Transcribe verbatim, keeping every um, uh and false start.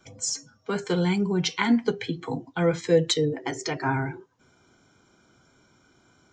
Both the language and the people are referred to as Dagara.